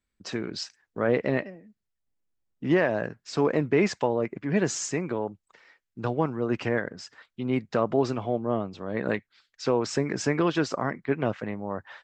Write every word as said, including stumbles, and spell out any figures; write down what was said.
twos, right? And it- yeah, so in baseball, like if you hit a single, no one really cares. You need doubles and home runs, right? Like so sing singles just aren't good enough anymore.